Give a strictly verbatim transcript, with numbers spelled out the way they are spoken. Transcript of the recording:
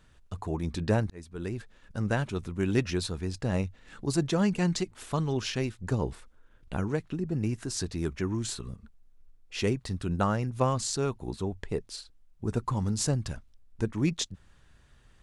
according to Dante's belief and that of the religious of his day, was a gigantic funnel-shaped gulf directly beneath the city of Jerusalem, shaped into nine vast circles or pits, with a common center that reached